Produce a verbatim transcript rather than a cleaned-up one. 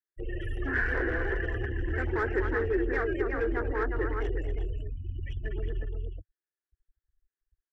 在滑雪上面一定要体验一下滑雪。